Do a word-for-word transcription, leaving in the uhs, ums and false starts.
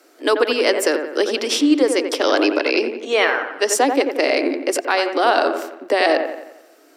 Nobody ends up, like, he, he doesn't kill anybody. Yeah. The second thing is I love that